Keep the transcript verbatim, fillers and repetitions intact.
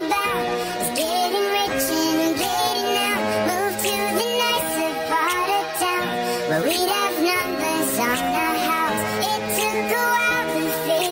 We'd have numbers on our house. It took a while to figure